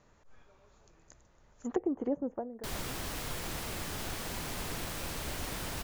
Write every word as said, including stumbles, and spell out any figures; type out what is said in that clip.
мне так интересно с вами говорить.